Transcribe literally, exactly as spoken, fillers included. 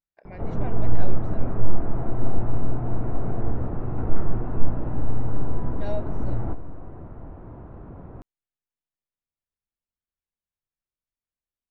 ما عنديش معلومات قوي بصراحة. اه بالظبط.